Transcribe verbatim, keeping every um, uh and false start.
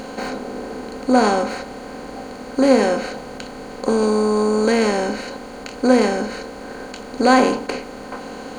love, live, live, live, like,